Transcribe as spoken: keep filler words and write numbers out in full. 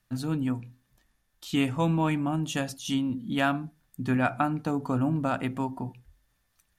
Amazonio, kie homoj manĝas ĝin jam de la antaŭkolomba epoko.